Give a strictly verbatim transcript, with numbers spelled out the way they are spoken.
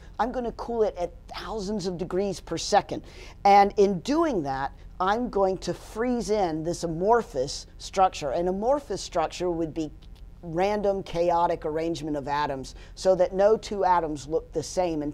I'm going to cool it at thousands of degrees per second. And in doing that, I'm going to freeze in this amorphous structure. An amorphous structure would be random, chaotic arrangement of atoms so that no two atoms look the same